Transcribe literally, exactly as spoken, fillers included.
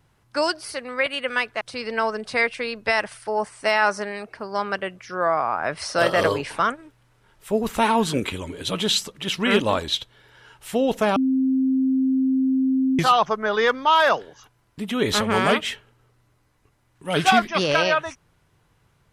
goods and ready to make that to the Northern Territory, about a four thousand kilometre drive, so Uh-oh. that'll be fun. four thousand kilometres? I just just realised. four thousand... It's half a million miles. Did you hear someone, mm-hmm. Rach? Rach, no, you... just yeah.